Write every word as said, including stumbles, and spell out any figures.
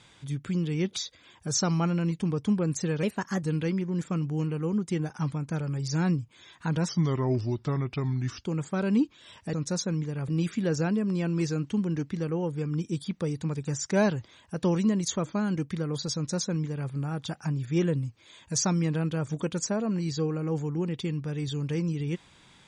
Dupy ny rehetra samy manana ny tombatomba ny tsirairay fa adiny iray mialoha ny fanombohan'ny lalao no tena amfantarana izany. Andrasana raha ho voatanatra amin'ny fotoana farany antsasany mila raha ny filazany amin'ny hanomezan'ny tombon'ireo mpilalao avy amin'ny ekipa eto Madagasikara atao aoriana ny tsy fahafahan'ireo mpilalao sasantsasany mila ravinahitra any ivelany. Samy miandrandra vokatra tsara amin'izao lalao voalohany hatrehan'ny Barezo indray ny rehetra.